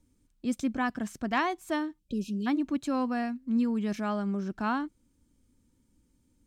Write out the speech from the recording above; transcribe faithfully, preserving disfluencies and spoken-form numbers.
Если брак распадается, то жена непутевая, не удержала мужика.